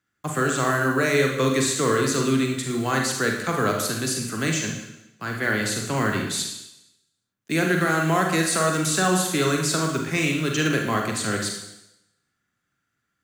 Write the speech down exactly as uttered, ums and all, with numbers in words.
Offers are an array of bogus stories alluding to widespread cover-ups and misinformation by various authorities. The underground markets are themselves feeling some of the pain legitimate markets are experiencing.